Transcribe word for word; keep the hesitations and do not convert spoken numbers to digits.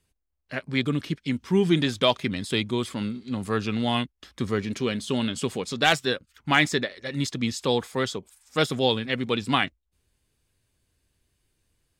we're going to keep improving this document. So it goes from, you know, version one to version two and so on and so forth. So that's the mindset that, that needs to be installed first of, first of all in everybody's mind.